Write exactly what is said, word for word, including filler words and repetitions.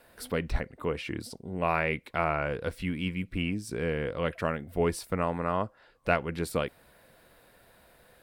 explain technical issues like uh, a few E V Ps, uh, electronic voice phenomena, that would just like